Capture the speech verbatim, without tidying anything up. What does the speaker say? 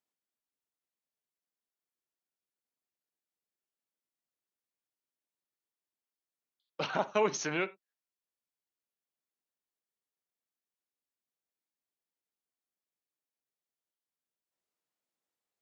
Ah oui, c'est mieux.